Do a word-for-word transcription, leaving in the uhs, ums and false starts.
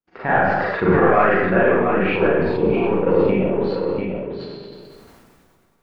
tasked to provide medical understanding social casinos.